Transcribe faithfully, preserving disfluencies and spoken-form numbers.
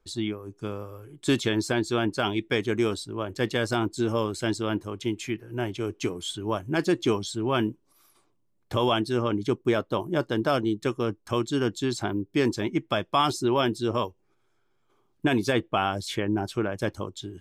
是有一个之前三十万涨一倍就六十万，再加上之后三十万投进去的，那你就九十万。那这九十万投完之后你就不要动，要等到你这个投资的资产变成一百八十万之后，那你再把钱拿出来再投资。